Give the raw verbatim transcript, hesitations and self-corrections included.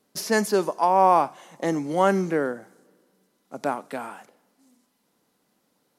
a sense of awe and wonder about God.